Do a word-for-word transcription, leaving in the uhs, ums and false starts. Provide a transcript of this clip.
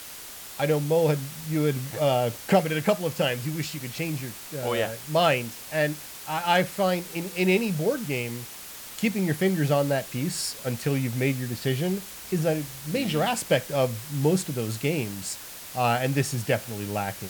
I know Mo had you had uh, commented a couple of times. You wish you could change your uh, oh, yeah. mind, and I, I find in, in any board game, keeping your fingers on that piece until you've made your decision is a major aspect of most of those games, uh, and this is definitely lacking.